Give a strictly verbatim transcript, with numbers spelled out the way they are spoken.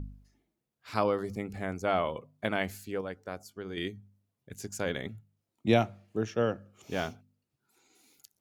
how everything pans out. And I feel like that's really, it's exciting. Yeah, for sure. Yeah.